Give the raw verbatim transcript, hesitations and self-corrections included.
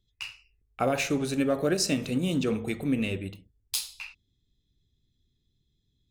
Abashuubuzi nibakora esente nyingi omu kwikumi n'ebiri.